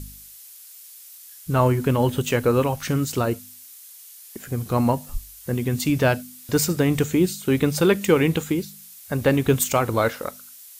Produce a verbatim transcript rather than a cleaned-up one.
Now you can also check other options, like if you can come up, then you can see that this is the interface. So you can select your interface and then you can start Wireshark.